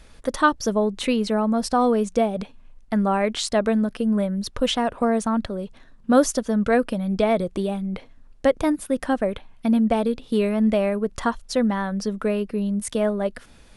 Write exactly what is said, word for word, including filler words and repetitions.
The tops of old trees are almost always dead, and large, stubborn-looking limbs push out horizontally, most of them broken and dead at the end, but densely covered and embedded here and there with tufts or mounds of gray-green scale-like